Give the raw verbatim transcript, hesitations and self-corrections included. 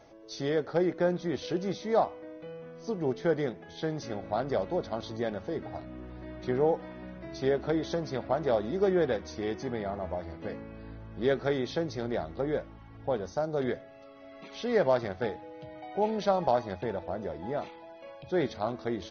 企业可以根据实际需要，自主确定申请缓缴多长时间的费款。譬如，企业可以申请缓缴一个月的企业基本养老保险费，也可以申请两个月或者三个月。失业保险费、工伤保险费的缓缴一样，最长可以